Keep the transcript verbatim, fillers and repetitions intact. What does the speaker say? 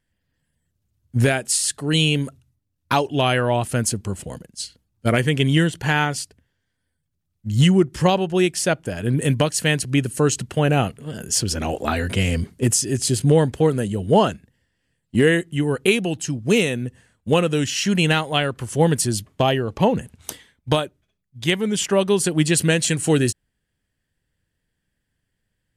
that scream outlier offensive performance. That I think in years past, you would probably accept that. And, and Bucs fans would be the first to point out, well, this was an outlier game. It's it's just more important that you won. You're, you were able to win one of those shooting outlier performances by your opponent. But given the struggles that we just mentioned for this